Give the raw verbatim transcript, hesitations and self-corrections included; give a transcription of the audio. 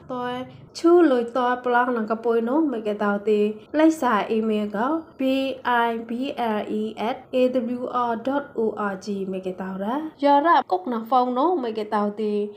tôi chú lùi tôi blog là cái bôi nó mấy cái tàu thì lấy xài email có b i b r e at a w r dot org mấy cái tàu đó do đó cúc nào phong nó mấy cái tàu thì